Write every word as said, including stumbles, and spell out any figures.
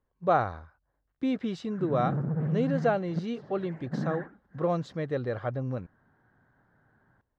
बा! P V सिन्धुआ नैरोजा नैजि अलिम्पिक्सआव ब्र'न्ज मेडेल देरहादोंमोन।